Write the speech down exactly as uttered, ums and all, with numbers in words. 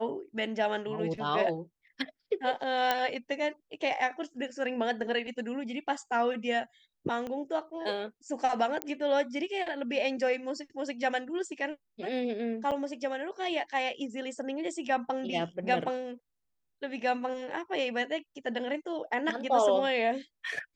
band zaman dulu Tahu juga. tahu. Heeh, itu kan kayak aku udah sering banget dengerin itu dulu. Jadi pas tahu dia manggung tuh aku Uh, suka banget gitu loh. Jadi kayak lebih enjoy musik-musik zaman dulu sih, karena mm, mm. kalau musik zaman dulu kayak kayak easy listening aja sih, gampang di Iya bener. gampang lebih gampang apa ya, ibaratnya kita dengerin tuh enak gitu Mantol. semua ya.